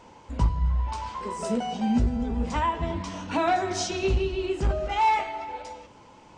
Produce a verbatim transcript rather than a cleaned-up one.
'Cause if you haven't heard, she's a